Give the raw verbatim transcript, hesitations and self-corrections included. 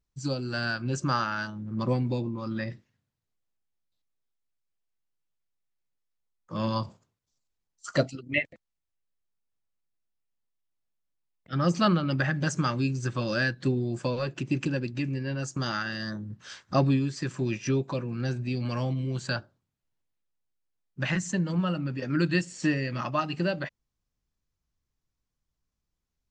ولا بنسمع مروان بابلو ولا ايه؟ اه. بس كانت الأغنية. انا اصلا انا بحب اسمع ويجز في اوقات، وفي اوقات كتير كده بتجيبني ان انا اسمع آه، ابو يوسف والجوكر والناس دي ومروان موسى. بحس ان هما لما بيعملوا ديس مع بعض كده بح...